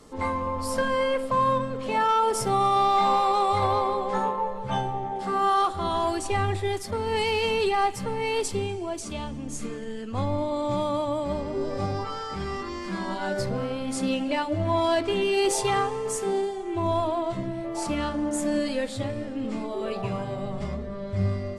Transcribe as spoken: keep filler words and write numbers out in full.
随风飘送，它好像是催呀催醒我相思梦，它催醒了我的相思梦，相思有什么用？